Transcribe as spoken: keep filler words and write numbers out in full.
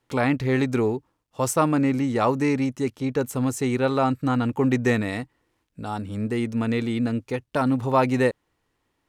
Client ಹೇಳಿದ್ರು ಹೊಸ ಮನೆಲಿ ಯಾವ್ದೇ ರೀತಿಯ ಕೀಟದ್ ಸಮಸ್ಯೆ ಇರಲ್ಲ ಅಂತ್ ನಾನ್ ಅನ್ಕೊಂಡಿದ್ದೇನೆ. ನಾನ್ ಹಿಂದೆ ಇದ್ ಮನೆಲಿ ನಂಗ್ ಕೆಟ್ಟ್ ಅನುಭವ ಆಗಿದೆ.